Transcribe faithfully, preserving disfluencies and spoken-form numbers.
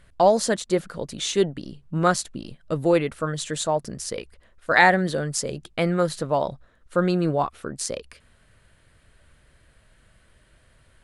All such difficulties should be, must be, avoided for Mister Salton's sake, for Adam's own sake, and most of all, for Mimi Watford's sake.